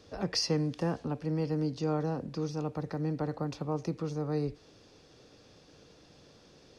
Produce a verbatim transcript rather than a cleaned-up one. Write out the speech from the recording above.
exempta la primera mitja hora d'ús de l'aparcament per a qualsevol tipus de vehicle.